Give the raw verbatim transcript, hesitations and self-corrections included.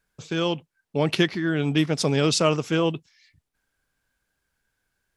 field, one kicker and defense on the other side of the field.